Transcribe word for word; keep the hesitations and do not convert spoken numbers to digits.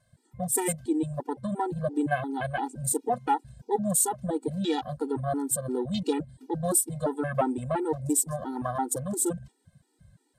Masayad kining mapatuman hilabi na ang ana ang suporta o musap na ikaniya ang kagamhanan sa lalawigan ubos ni Governor Bambi Mano mismo ang amahan sa lungsod